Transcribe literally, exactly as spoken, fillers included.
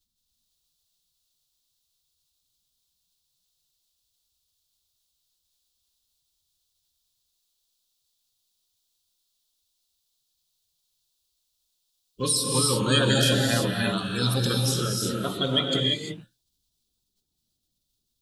بص، كل اغنيه ليها صوتها وليها ليها فتره تسمع فيها. احمد مكي